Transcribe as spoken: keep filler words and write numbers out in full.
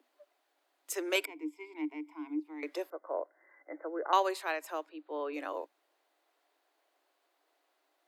to make a decision at that time is very difficult. And so we always try to tell people, you know,